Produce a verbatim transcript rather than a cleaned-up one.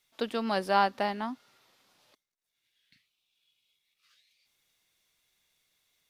तो जो मजा आता है ना।